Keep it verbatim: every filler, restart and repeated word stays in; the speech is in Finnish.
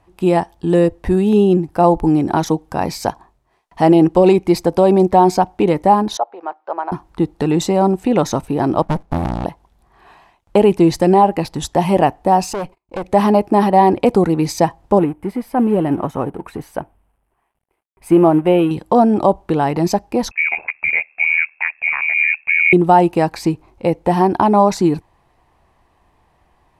Kia Le Puyin kaupungin asukkaissa. Hänen poliittista toimintaansa pidetään sopimattomana tyttölyseon filosofian opettajalle. Erityistä närkästystä herättää se, että hänet nähdään eturivissä poliittisissa mielenosoituksissa. Simone Veil on oppilaidensa keskuudessa niin vaikeaksi, että hän anoo siirtyä.